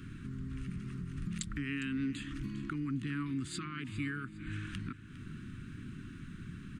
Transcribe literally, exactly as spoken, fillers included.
And going down the side here,